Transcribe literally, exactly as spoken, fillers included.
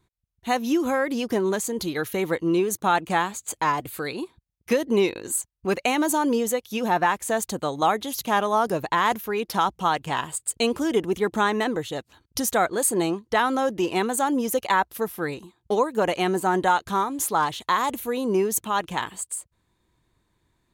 Have you heard you can listen to your favorite news podcasts ad-free? Good news. With Amazon Music, you have access to the largest catalog of ad-free top podcasts included with your Prime membership. To start listening, download the Amazon Music app for free or go to amazon.com slash ad-free news podcasts.